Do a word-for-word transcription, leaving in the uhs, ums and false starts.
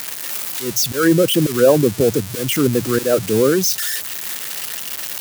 It's very much in the realm of both adventure and the great outdoors.